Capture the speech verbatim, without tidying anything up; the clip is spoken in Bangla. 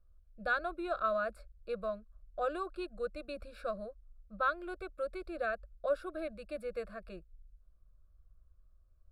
দানবীয় আওয়াজ এবং অলৌকিক গতিবিধি সহ বাংলোতে প্রতিটি রাত অশুভের দিকে যেতে থাকে।